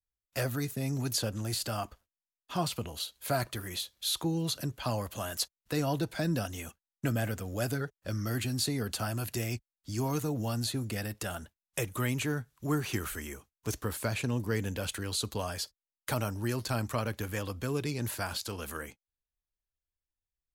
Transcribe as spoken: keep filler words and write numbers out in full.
everything would suddenly stop. Hospitals, factories, schools, and power plants, they all depend on you. No matter the weather, emergency, or time of day, you're the ones who get it done. At Grainger, we're here for you with professional-grade industrial supplies. Count on real-time product availability and fast delivery.